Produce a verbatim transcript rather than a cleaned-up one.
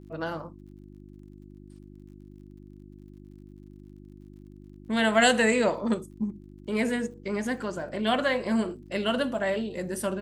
De nada. Bueno, pero te digo, en ese, en esas cosas, el orden es un, el orden para él es desorden.